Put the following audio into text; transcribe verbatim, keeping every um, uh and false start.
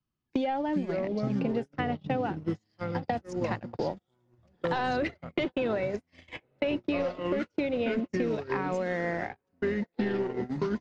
B L M Ranch. You can just kind of show up. That's kind of cool. Um, anyways, thank you for tuning in to our